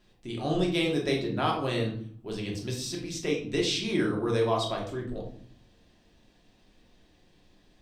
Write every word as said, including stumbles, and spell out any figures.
The only game that they did not win was against Mississippi State this year, where they lost by three points.